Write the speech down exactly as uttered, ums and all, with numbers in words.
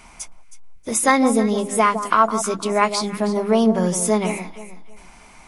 The sun is in the exact opposite direction from the rainbow's center.